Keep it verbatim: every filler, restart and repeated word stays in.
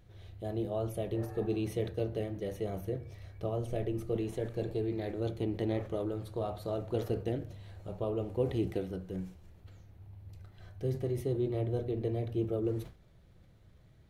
यानी all settings को भी रीसेट करते हैं जैसे यहाँ से, तो ऑल सेटिंग्स को रीसेट करके भी नेटवर्क इंटरनेट प्रॉब्लम्स को आप सॉल्व कर सकते हैं और प्रॉब्लम को ठीक कर सकते हैं। तो इस तरीके से भी नेटवर्क इंटरनेट की प्रॉब्लम्स